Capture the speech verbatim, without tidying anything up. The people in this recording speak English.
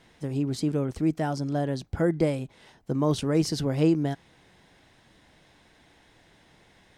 He received over three thousand letters per day. The most racist were hate mail.